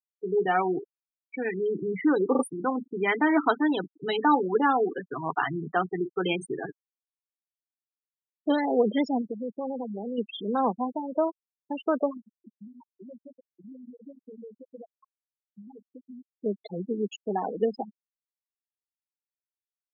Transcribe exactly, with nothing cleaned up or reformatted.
十六点五，是你你是有一个浮动期间，但是好像也没到五点五的时候吧？你当时做练习的。对，我之前不是做那个模拟题嘛，我发现都他说都就成绩一出来，我就想